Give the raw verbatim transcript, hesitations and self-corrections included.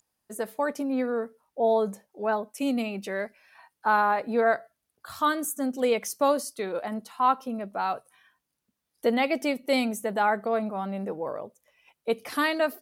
as a fourteen-year-old, well, teenager, uh, you're constantly exposed to and talking about the negative things that are going on in the world. It kind of